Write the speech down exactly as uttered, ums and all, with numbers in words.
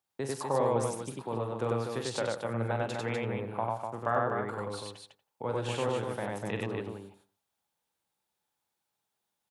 This coral was the equal of those fish that from the Mediterranean off the Barbary coast, or the shores of France and Italy.